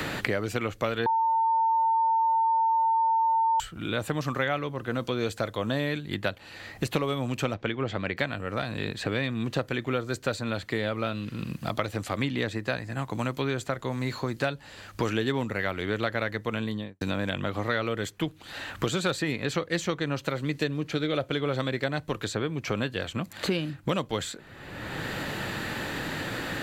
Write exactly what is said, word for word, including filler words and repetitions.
que a veces los padres le hacemos un regalo porque no he podido estar con él y tal. Esto lo vemos mucho en las películas americanas, ¿verdad? Eh, se ven muchas películas de estas en las que hablan, aparecen familias y tal, y dicen, no, como no he podido estar con mi hijo y tal, pues le llevo un regalo, y ves la cara que pone el niño y dicen, mira, el mejor regalo eres tú. Pues es así, eso, eso que nos transmiten mucho, digo, las películas americanas porque se ve mucho en ellas, ¿no? Sí. Bueno, pues